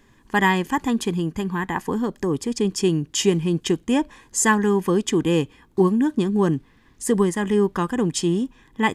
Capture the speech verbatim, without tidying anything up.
Và Đài Phát thanh Truyền hình Thanh Hóa đã phối hợp tổ chức chương trình truyền hình trực tiếp giao lưu với chủ đề Uống nước nhớ nguồn. Sự buổi giao lưu có các đồng chí Lại